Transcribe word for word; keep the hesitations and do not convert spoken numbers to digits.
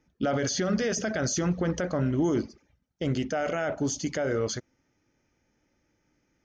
La versión de esta canción cuenta con Wood en guitarra acústica de doce cuerdas.